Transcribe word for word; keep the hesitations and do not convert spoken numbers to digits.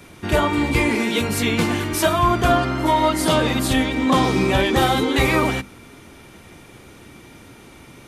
甘於迎前，走得過最絕望危難了。